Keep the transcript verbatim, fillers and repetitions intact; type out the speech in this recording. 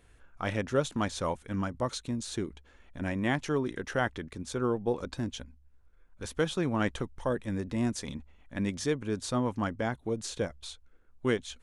I had dressed myself in my buckskin suit, and I naturally attracted considerable attention, especially when I took part in the dancing and exhibited some of my backwoods steps, which,